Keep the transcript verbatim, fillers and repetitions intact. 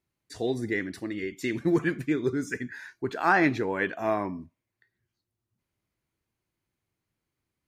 holds the game in twenty eighteen, we wouldn't be losing, which I enjoyed. Um,